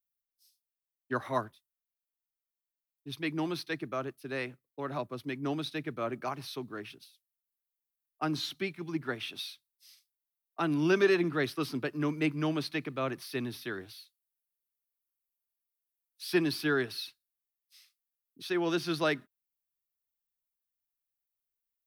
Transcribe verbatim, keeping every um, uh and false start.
your heart. Just make no mistake about it today. Lord, help us. Make no mistake about it. God is so gracious, unspeakably gracious, unlimited in grace. Listen, but no, make no mistake about it. Sin is serious. Sin is serious. You say, well, this is like